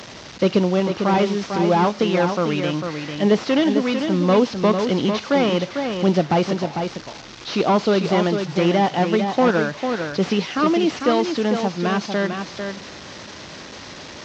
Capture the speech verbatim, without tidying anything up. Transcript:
They can win prizes throughout the year for reading, and the student who reads the most books in each grade wins a bicycle. She also examines data every quarter to see how many skills students have mastered